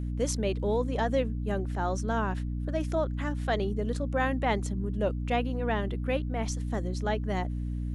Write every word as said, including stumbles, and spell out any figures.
This made all the other young fowls laugh, for they thought how funny the little brown bantam would look dragging around a great mess of feathers like that.